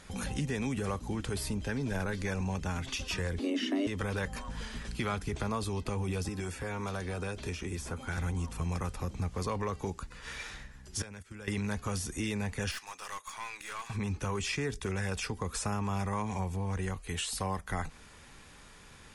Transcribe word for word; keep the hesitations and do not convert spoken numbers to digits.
Idén úgy alakult, hogy szinte minden reggel madárcsicsergésre ébredek. Kiváltképpen azóta, hogy az idő felmelegedett, és éjszakára nyitva maradhatnak az ablakok. Zenefüleimnek az énekes madarak hangja, mint ahogy sértő lehet sokak számára a varjak és szarkák.